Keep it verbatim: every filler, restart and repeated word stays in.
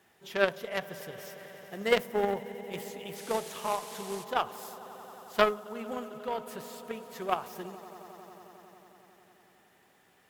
church at Ephesus, and therefore it's, it's God's heart towards us. So we want God to speak to us, and